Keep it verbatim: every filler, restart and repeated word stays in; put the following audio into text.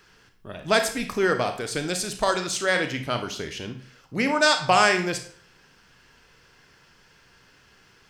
Right. Let's be clear about this, and this is part of the strategy conversation. We were not buying this.